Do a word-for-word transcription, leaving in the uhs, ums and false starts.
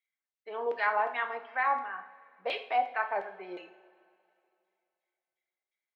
Tem um lugar lá, minha mãe que vai amar, bem perto da casa dele.